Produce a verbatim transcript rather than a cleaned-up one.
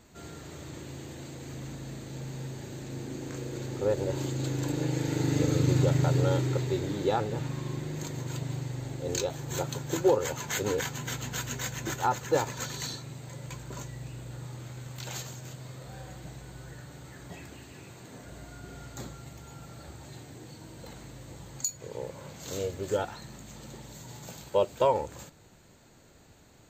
Keren ya. Ini juga karena ketinggian ya. Ini enggak enggak kekubur ya. Ini di atas. Oh, ini juga potong.